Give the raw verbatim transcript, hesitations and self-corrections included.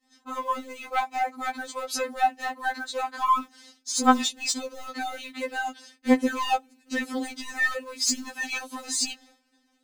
Redneck Records website, redneck records dot com. Slash Beast with logo. You can uh, pick them up. Definitely do that. We've seen the video for the scene.